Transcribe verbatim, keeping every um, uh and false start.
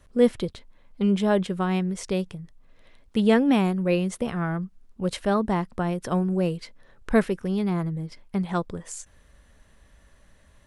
Lift it, and judge if I am mistaken." The young man raised the arm, which fell back by its own weight, perfectly inanimate and helpless.